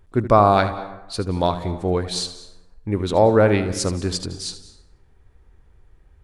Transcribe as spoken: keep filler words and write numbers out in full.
"Goodbye," said the mocking voice, and it was already at some distance.